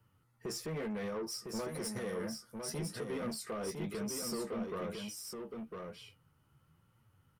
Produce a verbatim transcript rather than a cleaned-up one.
His fingernails, his like his hair, like seemed his to hair, be on strike against soap and brush.